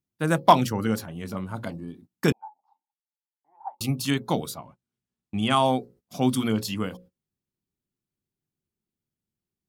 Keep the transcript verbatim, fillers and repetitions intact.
但在棒球这个产业上面，他感觉更已经机会够少了，你要 hold 住那个机会。